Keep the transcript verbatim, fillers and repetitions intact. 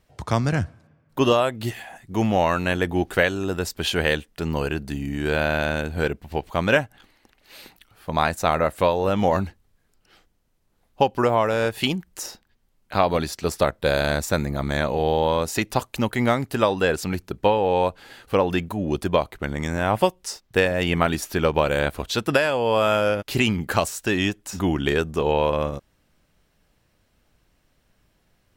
på kammeret. God dag, god morgen eller god kveld, det spørs jo helt når du eh, hører på popkammeret. For meg så er det i hvert fall morgen. Håper du har det fint. Jeg har bare lyst til å starte sendinga med å si takk nok en gang til alle dere som lytter på, og for alle de gode tilbakemeldingene jeg har fått. Det gir meg lyst til å bare fortsette det, og kringkaste ut godlyd og